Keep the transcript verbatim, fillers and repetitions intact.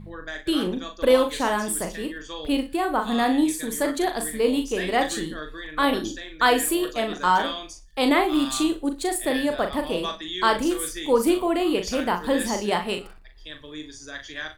तीन प्रयोगशाळांसहित फिरत्या वाहनांनी सुसज्ज असलेली केंद्राची आणि आय C M R N I व्हीची उच्चस्तरीय पथके आधीच कोझिकोडे येथे दाखल झाली आहेत.